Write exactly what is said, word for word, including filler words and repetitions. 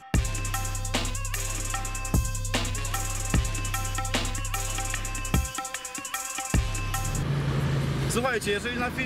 Słuchajcie, jeżeli na